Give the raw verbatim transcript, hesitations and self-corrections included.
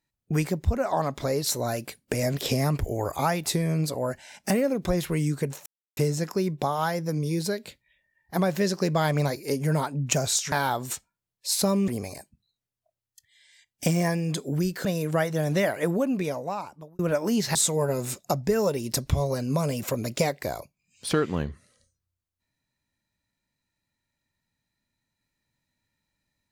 we could put it on a place like Bandcamp or iTunes or any other place where you could physically buy the music. And by physically buy, I mean like you're not just have some streaming it. And we could right there and there. It wouldn't be a lot, but we would at least have sort of ability to pull in money from the get-go. Certainly.